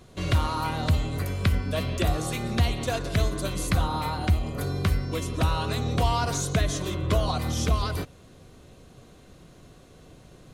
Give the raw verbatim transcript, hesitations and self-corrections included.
The designated Hilton style, with running water specially bought, shot.